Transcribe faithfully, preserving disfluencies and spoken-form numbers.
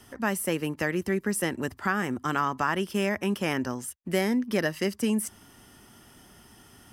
by saving thirty-three percent with Prime on all body care and candles. Then get a fifteen